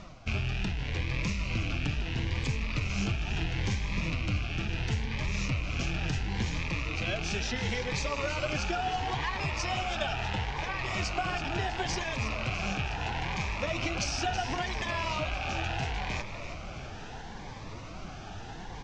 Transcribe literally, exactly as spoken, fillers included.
To shoot here with Sommer out of his goal, and it's in! That is magnificent! They can celebrate now!